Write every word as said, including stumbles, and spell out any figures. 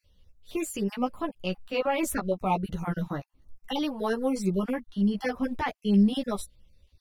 সেই চিনেমাখন একেবাৰে চাব পৰা বিধৰ নহয়। কালি মই মোৰ জীৱনৰ তিনিটা ঘণ্টা এনেই নষ্ট